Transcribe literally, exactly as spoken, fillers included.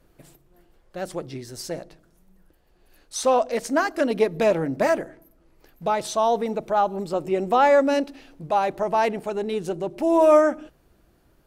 That's what Jesus said. So it's not going to get better and better by solving the problems of the environment, by providing for the needs of the poor.